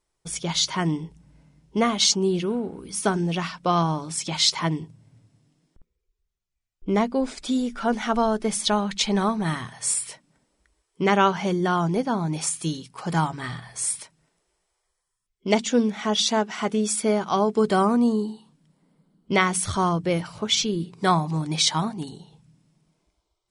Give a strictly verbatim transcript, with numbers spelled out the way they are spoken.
بازگشتن، نش نیروی زان ره بازگشتن. نگفتی کان حوادث را چه نام است، نه راه لانه دانستی کدام است. نه چون هر شب حدیث آب و دانی، نه از خواب خوشی نام و نشانی.